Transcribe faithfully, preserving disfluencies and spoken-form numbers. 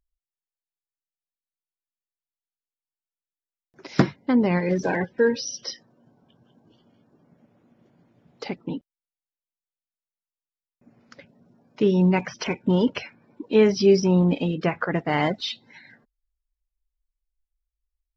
And there is our first technique. The next technique is using a decorative edge.